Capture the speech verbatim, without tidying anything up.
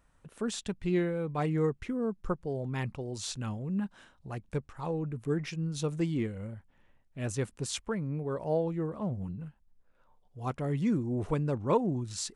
At first appear by your pure purple mantles known, like the proud virgins of the year, as if the spring were all your own. What are you when the rose